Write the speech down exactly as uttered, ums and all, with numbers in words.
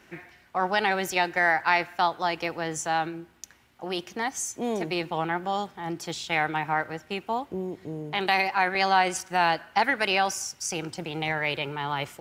or when I was younger, I felt like it was um, a weakness mm. to be vulnerable and to share my heart with people. Mm-mm. And I, I realized that everybody else seemed to be narrating my life